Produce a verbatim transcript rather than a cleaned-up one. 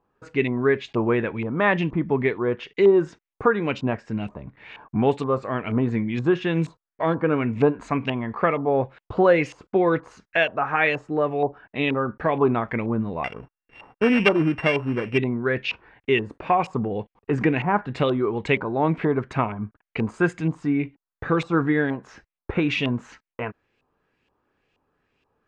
getting rich the way that we imagine people get rich is pretty much next to nothing. Most of us aren't amazing musicians, aren't going to invent something incredible, play sports at the highest level, and are probably not going to win the lottery. Anybody who tells you that getting rich is possible is going to have to tell you it will take a long period of time, consistency, perseverance, patience, and